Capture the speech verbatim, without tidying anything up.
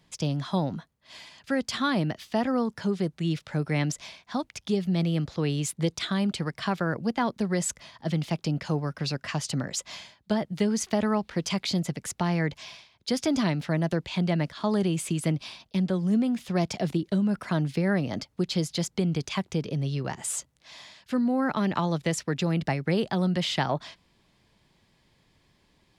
staying home. For a time, federal COVID leave programs helped give many employees the time to recover without the risk of infecting coworkers or customers. But those federal protections have expired just in time for another pandemic holiday season and the looming threat of the Omicron variant, which has just been detected in the U S. For more on all of this, we're joined by Ray Ellen Bichell,